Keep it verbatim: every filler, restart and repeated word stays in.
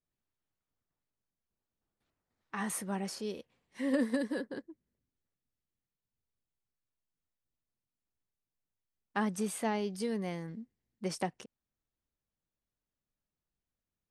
あ、素晴らしい。あ、実際じゅうねんでしたっけ？